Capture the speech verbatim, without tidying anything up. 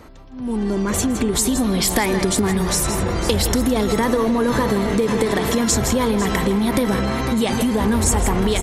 Un mundo más inclusivo está en tus manos. Estudia el grado homologado de Integración Social en Academia Teva y ayúdanos a cambiar.